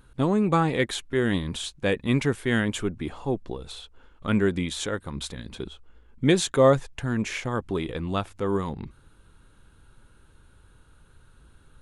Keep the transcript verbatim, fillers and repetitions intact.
Knowing by experience that interference would be hopeless under these circumstances, Miss Garth turned sharply and left the room.